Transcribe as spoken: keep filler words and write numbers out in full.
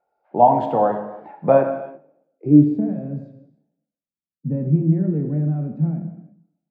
Long story. But he says that he nearly ran out of time.